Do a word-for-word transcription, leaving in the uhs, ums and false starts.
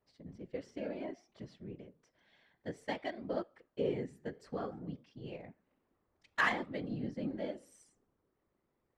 questions. If you're serious, just read it. The second book is The twelve-Week Year. I have been using this